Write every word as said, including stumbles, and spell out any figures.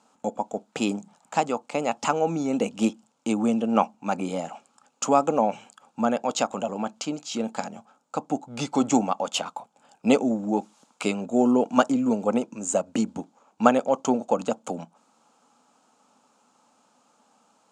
opako piny ka jo Kenya tang'o miendegi e wendno magihero. Twagno mane ochako ndalo matin chien kanyo kapok giko juma ochako ne owuok e ngolo ma iluongo ni Mzabibu mane otung kod jathum